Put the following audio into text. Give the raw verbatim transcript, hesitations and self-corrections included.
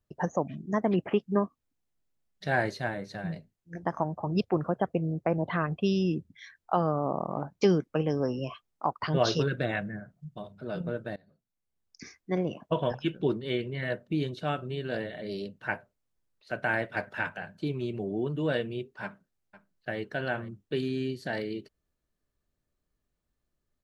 ผสมน่าจะมีพริกเนาะใช่ใช่ใช่อืมแต่ของของญี่ปุ่นเขาจะเป็นไปในทางที่เอ่อจืดไปเลยไงออกทาอร่อยคนงเค็มละแบบนะอออร่อยคนละแบบนั่นแหละเพราะของญี่ปุ่นเองเนี่ยพี่ยังชอบนี่เลยไอ้ผัดสไตล์ผัดผักอ่ะที่มีหมูด้วยมีผักใส่กะหล่ำปลีใส่